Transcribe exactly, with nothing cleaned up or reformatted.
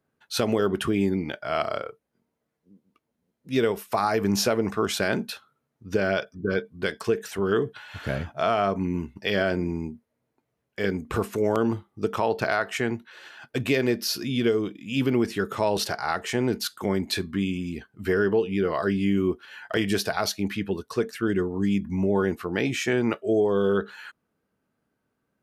somewhere between, uh, you know, five and seven percent that, that, that click through, okay. um, and, and perform the call to action. Again, it's, you know, even with your calls to action, it's going to be variable. You know, are you, are you just asking people to click through to read more information, or